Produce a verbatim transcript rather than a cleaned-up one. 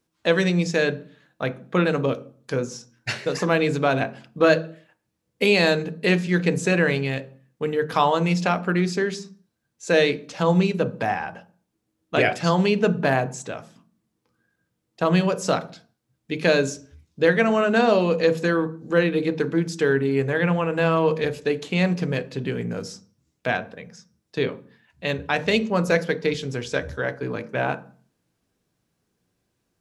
everything you said, like put it in a book because somebody needs to buy that. But, and if you're considering it, when you're calling these top producers, say, tell me the bad. Like, yes. tell me the bad stuff. Tell me what sucked. Because they're going to want to know if they're ready to get their boots dirty, and they're going to want to know if they can commit to doing those bad things too. And I think once expectations are set correctly like that,